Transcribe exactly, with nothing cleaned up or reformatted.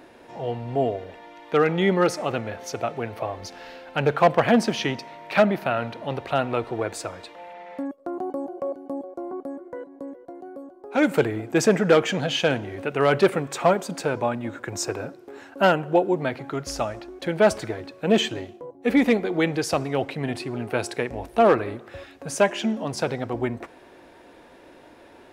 or more. There are numerous other myths about wind farms, and a comprehensive sheet can be found on the Plan Local website. Hopefully, this introduction has shown you that there are different types of turbine you could consider, and what would make a good site to investigate initially. If you think that wind is something your community will investigate more thoroughly, the section on setting up a wind